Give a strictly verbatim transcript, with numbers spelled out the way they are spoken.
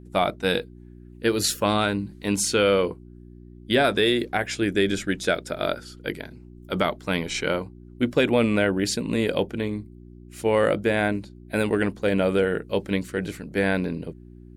thought that it was fun. And so, yeah, they actually, they just reached out to us again about playing a show. We played one there recently, opening for a band, and then we're going to play another opening for a different band in